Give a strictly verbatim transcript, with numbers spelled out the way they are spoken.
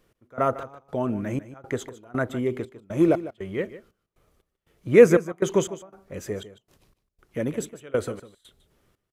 کرا تھا کون نہیں تھا, کس کو لانا چاہیے کس کو نہیں لانا چاہیے, یہ ذمہ کس کو سونپا, ایس اے ایس یعنی کہ اسپیشل ایئر سروس.